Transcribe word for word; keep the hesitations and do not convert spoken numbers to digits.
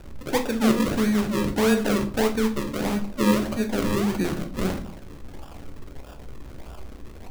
Secondly, we have refined the importance of the last capability of the